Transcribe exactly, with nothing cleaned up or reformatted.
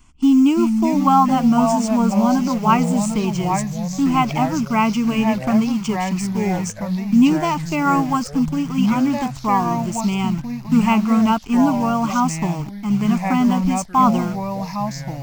He knew full well that Moses was one of the wisest sages who had ever graduated from the Egyptian schools. He knew that Pharaoh was completely under the thrall of this man, who had grown up in the royal household and been a friend of his father.